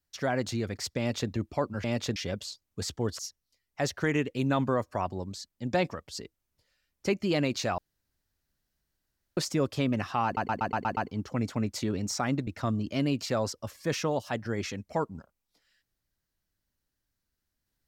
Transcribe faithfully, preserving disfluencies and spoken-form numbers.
strategy of expansion through partnerships with sports has created a number of problems in bankruptcy. Take the N H L. Steel came in hot in twenty twenty-two and signed to become the N H L's official hydration partner.